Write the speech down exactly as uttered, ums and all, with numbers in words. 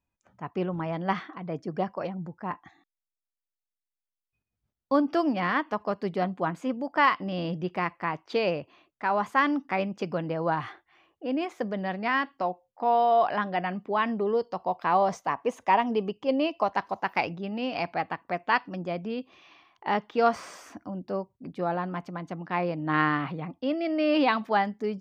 Tapi lumayanlah ada juga kok yang buka. Untungnya toko tujuan Puansih buka nih di K K C, kawasan Kain Cigondewa. Ini sebenarnya toko langganan Puan dulu toko kaos, tapi sekarang dibikin nih kotak-kotak kayak gini, eh petak-petak menjadi eh, kios untuk jualan macam-macam kain. Nah, yang ini nih yang Puan tuju